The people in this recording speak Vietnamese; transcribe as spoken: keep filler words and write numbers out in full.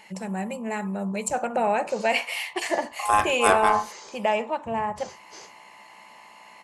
Thoải mái mình làm, ờ, mấy trò con bò ấy, kiểu vậy. À, Thì, à, ờ, à. thì đấy, hoặc là thậm